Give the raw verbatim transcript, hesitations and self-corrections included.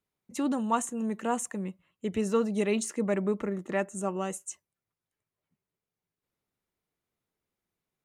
Этюдом масляными красками эпизод героической борьбы пролетариата за власть.